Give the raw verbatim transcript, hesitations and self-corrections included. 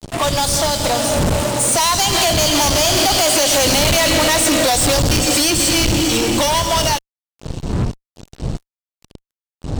con nosotros. Saben que en el momento que se genere alguna situación difícil, incómoda,